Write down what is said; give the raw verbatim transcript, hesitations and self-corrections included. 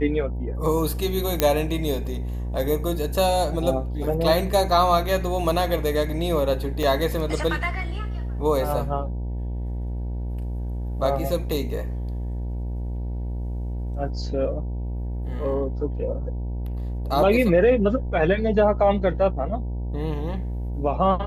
नहीं होती है, वो उसकी भी कोई गारंटी नहीं होती। अगर कुछ अच्छा मतलब क्लाइंट का काम आ गया तो वो मना कर देगा कि नहीं हो रहा छुट्टी आगे से, मतलब पता कर लिया क्या? वो ऐसा हाँ, हाँ, बाकी हाँ, सब ठीक है। अच्छा ओ, तो क्या है बाकी सब... मेरे मतलब पहले मैं जहाँ काम करता था ना वहाँ